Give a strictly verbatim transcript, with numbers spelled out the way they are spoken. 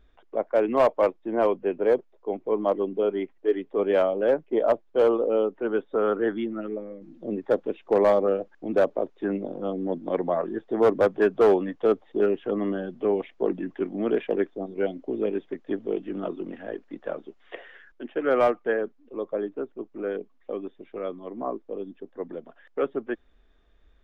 la care nu aparțineau de drept, conform alundării teritoriale, și astfel trebuie să revină la unitatea școlară unde aparțin în mod normal. Este vorba de două unități, și anume două școli din Târgu Mureș și Alexandru Ioan Cuza, respectiv Gimnaziul Mihai Viteazu. În celelalte localități lucrurile s-au desfășurat normal, fără nicio problemă. Vreau să